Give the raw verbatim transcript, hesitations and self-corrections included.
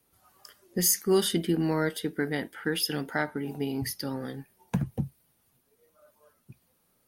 The school should do more to prevent personal property being stolen.